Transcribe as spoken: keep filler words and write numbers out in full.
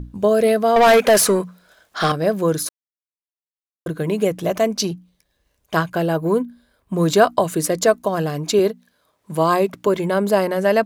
बरें वा वायट आसूं, हांवें वर्सूच वर्गणी घेतल्या तांची, ताका लागून म्हज्या ऑफिसाच्या कॉलांचेर वायट परिणाम जायना जाल्यार